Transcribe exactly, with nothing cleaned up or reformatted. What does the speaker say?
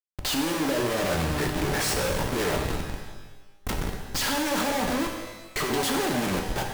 기인달라라는 얘기를 했어요. 왜요? 차를 하라고 교도소가 있는 게 없다.